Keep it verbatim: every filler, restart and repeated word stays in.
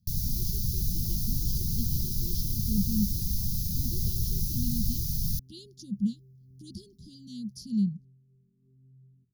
প্রেম চোপড়া প্রধান খলনায়ক ছিলেন।